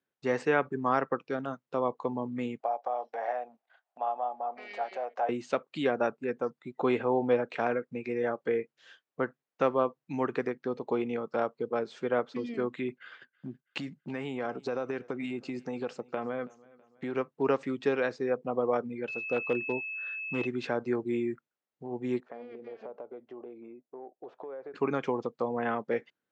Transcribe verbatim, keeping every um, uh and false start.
जैसे आप बीमार पड़ते हो ना, तब आपको मम्मी, पापा, बहन, मामा-मामी, चाचा-ताई सबकी याद आती है तब कि कोई हो मेरा ख़्याल रखने के लिए यहाँ पे। बट तब आप मुड़ के देखते हो तो कोई नहीं होता है आपके पास। फिर आप सोचते हो कि कि नहीं यार ज़्यादा देर तक ये चीज़ नहीं कर सकता मैं। प्यूरा पूरा फ्यूचर ऐसे अपना बर्बाद नहीं कर सकता। कल को मेरी भी शादी होगी, वो भी एक फैमिली मेरे साथ आके जुड़ेगी, तो उसको ऐसे थोड़ी ना छोड़ सकता हूँ मैं यहाँ पे।